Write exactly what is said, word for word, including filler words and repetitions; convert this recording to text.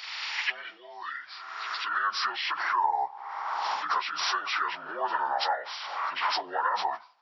Don't worry. Janine feels secure because she thinks she has more than enough house for whatever